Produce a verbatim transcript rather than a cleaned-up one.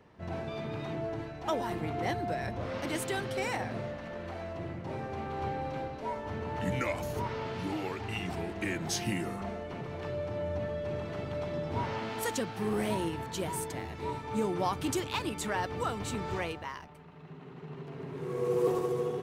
Oh, I remember. I just don't care. Enough. Your evil ends here. Such a brave jester. You'll walk into any trap, won't you, Greyback?